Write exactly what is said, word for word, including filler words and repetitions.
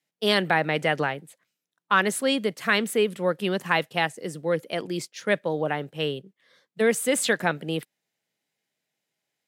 and by my deadlines. Honestly, the time saved working with Hivecast is worth at least triple what I'm paying. Their sister company,